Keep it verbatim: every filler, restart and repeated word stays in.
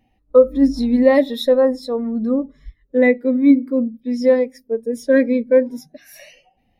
En plus du village de Chavannes-sur-Moudon, la commune compte plusieurs exploitations agricoles dispersées.